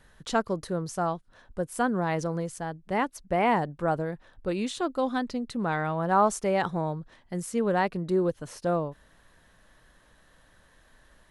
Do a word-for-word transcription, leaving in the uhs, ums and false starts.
chuckled to himself, but Sunrise only said, "That's bad, brother, but you shall go hunting tomorrow, and I'll stay at home and see what I can do with the stove."